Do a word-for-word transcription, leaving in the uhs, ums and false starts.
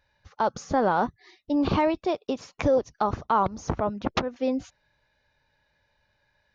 Uppsala inherited its coat of arms from the province.